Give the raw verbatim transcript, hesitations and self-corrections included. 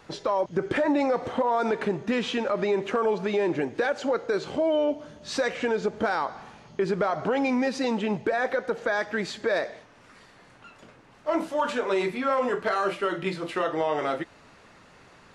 installed depending upon the condition of the internals of the engine. That's what this whole section is about, is about bringing this engine back up to factory spec. Unfortunately, if you own your Power Stroke diesel truck long enough,